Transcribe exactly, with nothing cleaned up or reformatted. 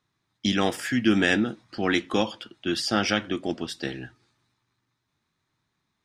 Il en fut de même pour les Cortes de Saint-Jacques-de-Compostelle.